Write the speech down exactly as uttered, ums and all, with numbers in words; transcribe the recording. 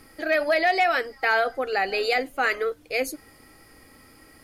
El revuelo levantado por la Ley Alfano es